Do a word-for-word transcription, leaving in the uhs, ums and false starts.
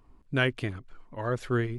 Night Camp, R three,